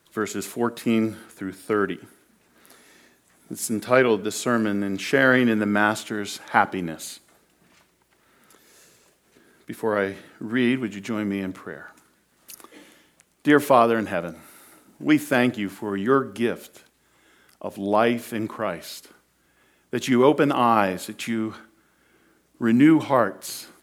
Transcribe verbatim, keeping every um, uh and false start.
verses fourteen through thirty. It's entitled, this sermon, "In Sharing in the Master's Happiness." Before I read, would you join me in prayer? Dear Father in heaven, we thank you for your gift of life in Christ, that you open eyes, that you renew hearts,